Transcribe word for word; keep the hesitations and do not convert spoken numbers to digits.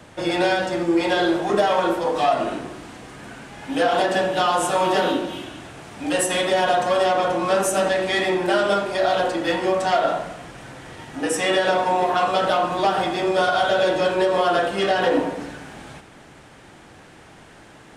بينات من الهدى والفرقان لأن جد عز وجل مسيدي على طوليابة من ستكير نامك على تدنيو تالا مسيدي لكم محمد عبد الله دم على جنم على كيلانم